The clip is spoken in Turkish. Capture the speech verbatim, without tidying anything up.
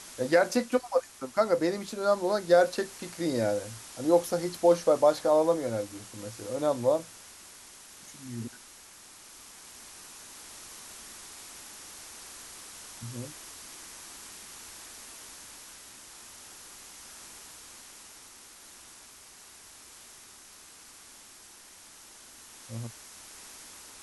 Ya gerçekçi olmak istiyorum kanka. Benim için önemli olan gerçek fikrin yani. Hani yoksa hiç boş ver, başka alana mı yönel diyorsun mesela. Önemli olan düşündüğün. Hı hı. Hı hı.